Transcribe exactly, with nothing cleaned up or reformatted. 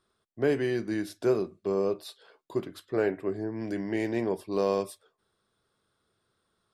Maybe these desert birds could explain to him the meaning of love.